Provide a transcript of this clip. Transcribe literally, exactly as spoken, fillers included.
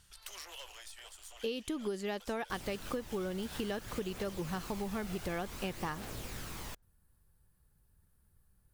এইটো গুজৰাটৰ আটাইতকৈ পুৰণি শিলত খোদিত গুহাসমূহৰ ভিতৰত এটা।